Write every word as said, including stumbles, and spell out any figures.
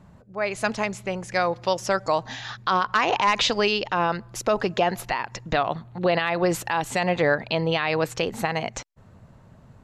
Way sometimes things go full circle. Uh, I actually um, spoke against that bill when I was a senator in the Iowa State Senate.